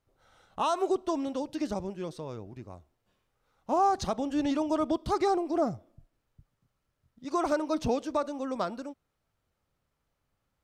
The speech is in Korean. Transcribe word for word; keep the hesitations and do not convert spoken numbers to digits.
아무것도 없는데 어떻게 자본주의랑 싸워요 우리가. 아 자본주의는 이런 거를 못하게 하는구나. 이걸 하는 걸 저주받은 걸로 만드는